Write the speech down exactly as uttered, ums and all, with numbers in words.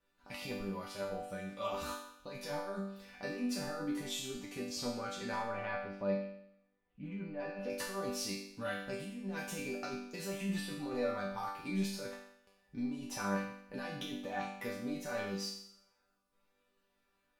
I can't really watch that whole thing. Ugh. Like, to her, I think to her, because she's with the kids so much, an hour and a half is like, you do not, it's like currency. Right. Like, you do not take an, it's like you just took money out of my pocket. You just took me time. And I get that, because me time is,